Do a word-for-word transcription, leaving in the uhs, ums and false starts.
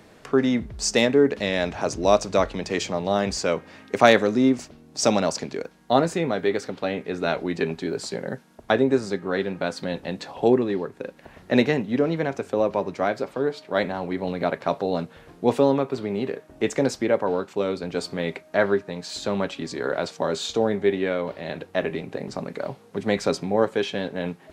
pretty standard and has lots of documentation online, so if I ever leave, someone else can do it. Honestly, my biggest complaint is that we didn't do this sooner. I think this is a great investment and totally worth it. And again, you don't even have to fill up all the drives at first. Right now, we've only got a couple and we'll fill them up as we need it. It's gonna speed up our workflows and just make everything so much easier as far as storing video and editing things on the go, which makes us more efficient and